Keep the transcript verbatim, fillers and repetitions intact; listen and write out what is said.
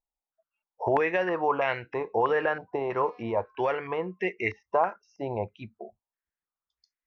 Juega de volante o delantero y actualmente está sin equipo.